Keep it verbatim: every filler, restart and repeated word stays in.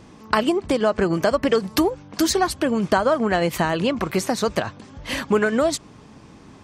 ¿Alguien te lo ha preguntado? Pero tú, ¿tú se lo has preguntado alguna vez a alguien? Porque esta es otra. Bueno, no es